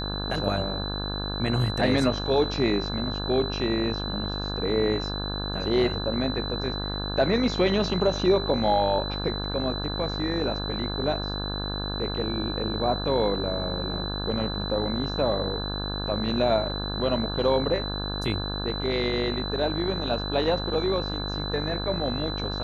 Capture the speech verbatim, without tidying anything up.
Tal o sea, cual. Menos estrés. Hay menos coches, menos coches, menos estrés. Tal sí, cual. Totalmente. Entonces, también mi sueño siempre ha sido como, como tipo así de las películas, de que el, el vato, la, la, bueno, el protagonista, o también la, bueno, mujer o hombre, sí. De que literal viven en las playas, pero digo, sin, sin tener como mucho, ¿sabes?